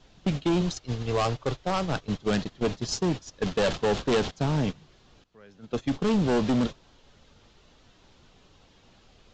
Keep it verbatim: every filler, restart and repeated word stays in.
big games in Milan Cortana in twenty twenty-six at the appropriate time. President of Ukraine Volodymyr